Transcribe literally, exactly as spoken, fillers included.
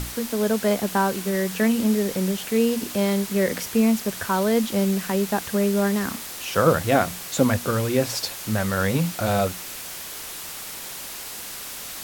Just a little bit about your journey into the industry and your experience with college and how you got to where you are now. Sure, yeah. So my earliest memory of